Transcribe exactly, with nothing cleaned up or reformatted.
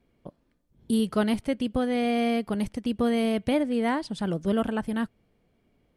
Y con este tipo de, con este tipo de pérdidas, o sea, los duelos relacionados